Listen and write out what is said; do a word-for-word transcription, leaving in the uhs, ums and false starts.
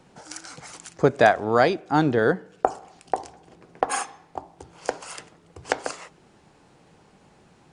Put that right under